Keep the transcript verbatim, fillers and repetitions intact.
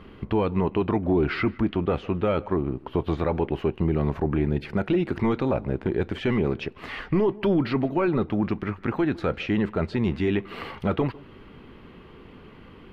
То одно, то другое, шипы туда-сюда, кто-то заработал сотни миллионов рублей на этих наклейках, ну это ладно, это, это все мелочи. Но тут же, буквально тут же приходит сообщение в конце недели о том, что